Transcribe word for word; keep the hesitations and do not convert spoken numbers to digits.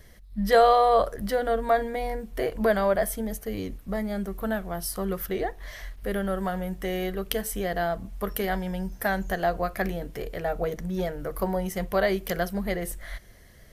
Yo, yo normalmente, bueno, ahora sí me estoy bañando con agua solo fría, pero normalmente lo que hacía era, porque a mí me encanta el agua caliente, el agua hirviendo, como dicen por ahí que las mujeres